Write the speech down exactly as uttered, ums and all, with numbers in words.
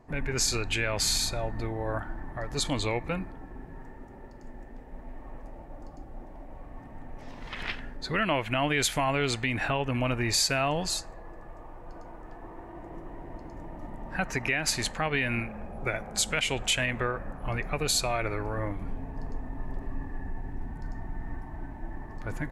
Maybe this is a jail cell door. Alright, this one's open. So we don't know if Nalia's father is being held in one of these cells. I have to guess he's probably in that special chamber on the other side of the room. I think